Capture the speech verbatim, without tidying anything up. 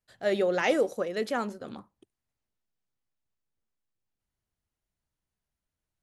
呃有来有回的这样子的吗？